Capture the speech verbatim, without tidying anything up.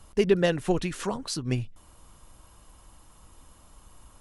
They demand forty francs of me.